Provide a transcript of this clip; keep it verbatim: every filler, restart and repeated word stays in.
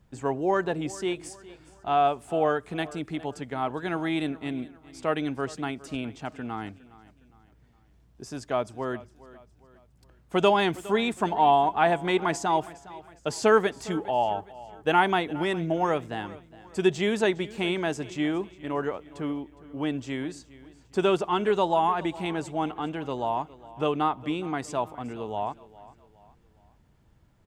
His reward that he seeks uh, for connecting people to God. We're going to read in, in starting in verse nineteen, chapter nine. This is God's word. For though I am free from all, I have made myself a servant to all, that I might win more of them. To the Jews I became as a Jew in order to win Jews. To those under the law I became as one under the law, though not being myself under the law,